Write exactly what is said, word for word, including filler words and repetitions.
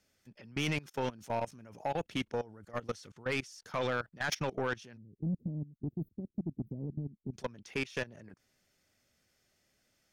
and meaningful involvement of all people, regardless of race, color, national origin, income, with respect to the development, implementation, and